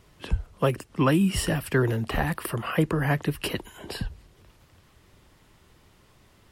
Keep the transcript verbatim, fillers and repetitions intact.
like lace after an attack from hyperactive kittens.